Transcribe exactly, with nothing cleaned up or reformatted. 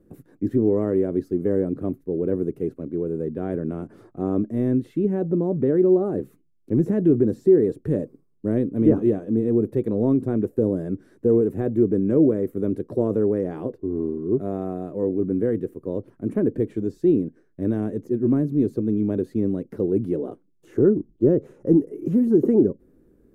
these people were already obviously very uncomfortable, whatever the case might be, whether they died or not. Um, and she had them all buried alive. And this had to have been a serious pit, right? I mean, yeah. yeah, I mean, it would have taken a long time to fill in. There would have had to have been no way for them to claw their way out, mm-hmm. uh, or it would have been very difficult. I'm trying to picture the scene, and uh, it, it reminds me of something you might have seen in, like, Caligula. Sure, yeah. And here's the thing, though.